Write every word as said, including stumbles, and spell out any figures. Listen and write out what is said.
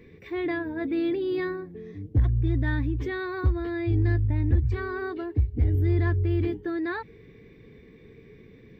खड़ा देनिया तकदा ही जावा इना तेनू चावा नजरा तेरे तो ना